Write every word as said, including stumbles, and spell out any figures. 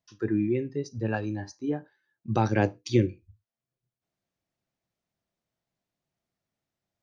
supervivientes de la dinastía Bagration.